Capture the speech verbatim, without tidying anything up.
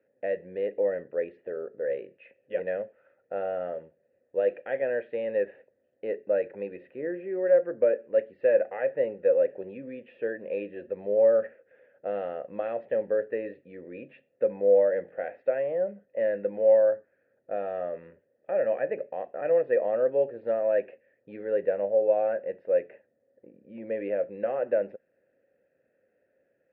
admit or embrace their, their age, yeah. you know? Um, like, I can understand if it, like, maybe scares you or whatever, but like you said, I think that, like, when you reach certain ages, the more uh, milestone birthdays you reach, the more impressed I am, and the more, um, I don't know, I think, I don't want to say honorable, because it's not like you've really done a whole lot. It's like, you maybe have not done something.